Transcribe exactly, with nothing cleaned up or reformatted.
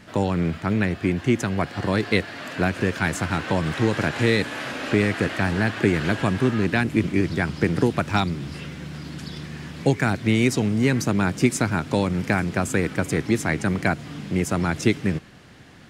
กรณ์ทั้งในพื้นที่จังหวัดร้อยเอ็ดและเครือข่ายสหกรณ์ทั่วประเทศเพื่อเกิดการแลกเปลี่ยนและความร่วมมือด้านอื่นๆอย่างเป็นรูปธรรมโอกาสนี้ทรงเยี่ยมสมาชิกสหกรณ์การเกษตรเกษตรวิสัยจำกัดมีสมาชิกหนึ่ง